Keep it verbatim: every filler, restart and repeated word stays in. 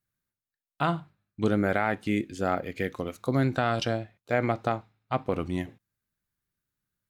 A budeme rádi za jakékoliv komentáře, témata a podobně.